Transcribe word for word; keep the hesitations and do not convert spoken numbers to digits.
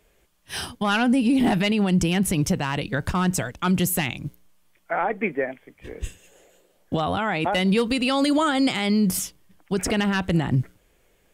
Well, I don't think you can have anyone dancing to that at your concert. I'm just saying. I'd be dancing to it. Well, all right. I- then you'll be the only one. And what's going to happen then?